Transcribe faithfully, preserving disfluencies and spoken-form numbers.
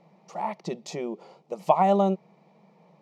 attracted to the violence.